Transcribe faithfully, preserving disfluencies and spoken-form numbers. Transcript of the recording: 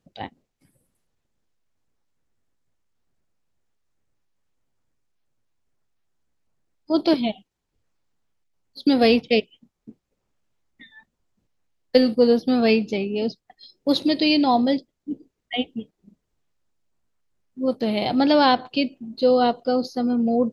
होता है। वो तो है, उसमें वही चाहिए। बिल्कुल उसमें वही चाहिए, उस उसमें तो ये नॉर्मल नहीं थी। वो तो है, मतलब आपके जो आपका उस समय मूड